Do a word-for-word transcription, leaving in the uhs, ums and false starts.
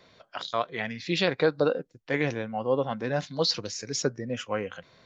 خ- يعني في شركات بدأت تتجه للموضوع ده عندنا في مصر، بس لسه الدنيا شوية غالية.